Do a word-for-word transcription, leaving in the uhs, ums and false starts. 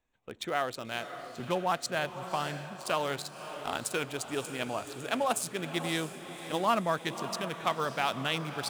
Like two hours on that. So go watch that and find sellers uh, instead of just deals in the M L S. So the M L S is going to give you, in a lot of markets, it's going to cover about ninety percent